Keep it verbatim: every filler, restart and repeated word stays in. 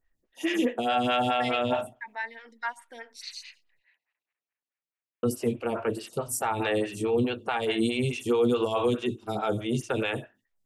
Também Ah, trabalhando bastante. assim, pra, pra descansar, né? Junho tá aí, julho logo de, à vista, né?